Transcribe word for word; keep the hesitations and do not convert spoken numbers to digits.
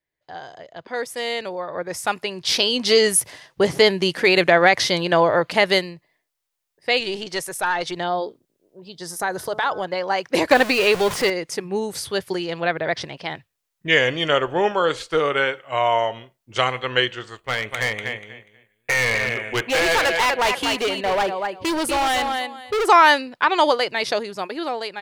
a, a person or or there's something changes within the creative direction, you know, or, or Kevin Feige, he just decides, you know, he just decides to flip out one day. Like they're going to be able to to move swiftly in whatever direction they can. Yeah, and you know the rumor is still that um, Jonathan Majors is playing Kang. And with yeah, that, he kind of act like he didn't know. Like he was on, he was on. I don't know what late night show he was on, but he was on late night.